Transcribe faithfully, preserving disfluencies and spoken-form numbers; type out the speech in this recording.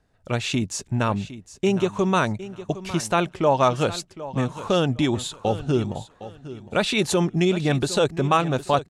Rashids namn, engagemang och kristallklara röst med en skön dos av humor. Rashid, som nyligen besökte Malmö för att